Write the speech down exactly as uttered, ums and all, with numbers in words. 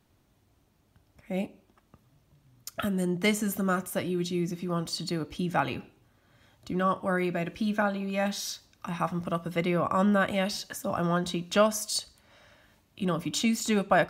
Okay. And then this is the maths that you would use if you wanted to do a p-value. Do not worry about a p-value yet. I haven't put up a video on that yet. So I want you just, you know, if you choose to do it by a